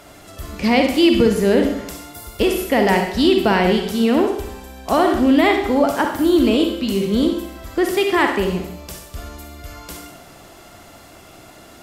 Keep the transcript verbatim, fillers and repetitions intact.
घर की बुजुर्ग इस कला की बारीकियों और हुनर को अपनी नई पीढ़ी को सिखाते हैं।